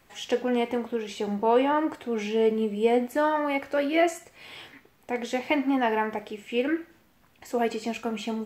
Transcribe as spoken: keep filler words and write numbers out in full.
Szczególnie tym, którzy się boją, którzy nie wiedzą, jak to jest. Także chętnie nagram taki film. Słuchajcie, ciężko mi się